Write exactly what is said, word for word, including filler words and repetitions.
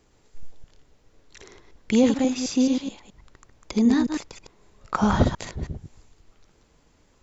первая серия тринадцать карт